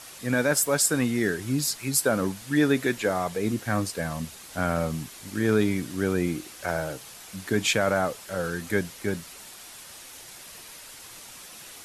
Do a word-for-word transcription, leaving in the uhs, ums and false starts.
You know, that's less than a year. He's he's done a really good job, eighty pounds down. Um, really, really uh, good shout out or good good